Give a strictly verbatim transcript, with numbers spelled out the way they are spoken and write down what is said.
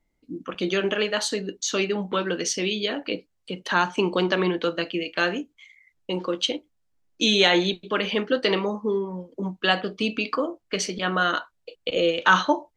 porque yo en realidad soy, soy de un pueblo de Sevilla que, que está a cincuenta minutos de aquí de Cádiz en coche, y allí, por ejemplo, tenemos un, un plato típico que se llama eh, ajo,